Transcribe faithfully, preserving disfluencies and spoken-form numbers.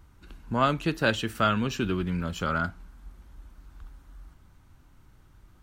ما هم که تشریف فرما شده بودیم ناچارن.